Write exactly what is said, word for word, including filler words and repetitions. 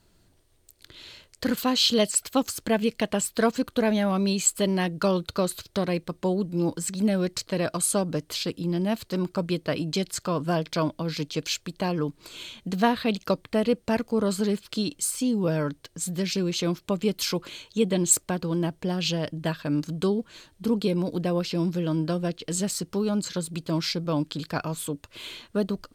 Trwa śledztwo w sprawie katastrofy, która miała miejsce na Gold Coast wczoraj po południu. Zginęły cztery osoby, trzy inne, w tym kobieta i dziecko, walczą o życie w szpitalu. Dwa helikoptery parku rozrywki SeaWorld zderzyły się w powietrzu. Jeden spadł na plażę dachem w dół, drugiemu udało się wylądować, zasypując rozbitą szybą kilka osób. Według